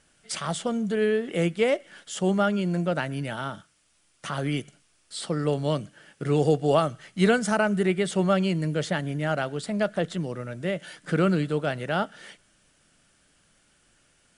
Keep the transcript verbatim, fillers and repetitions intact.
자손들에게 소망이 있는 것 아니냐. 다윗, 솔로몬, 르호보암 이런 사람들에게 소망이 있는 것이 아니냐라고 생각할지 모르는데 그런 의도가 아니라